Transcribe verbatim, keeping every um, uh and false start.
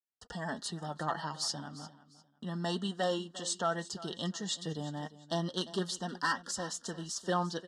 the parents who loved art house cinema. You know, maybe they just started to get interested in it, and it gives them access to these films that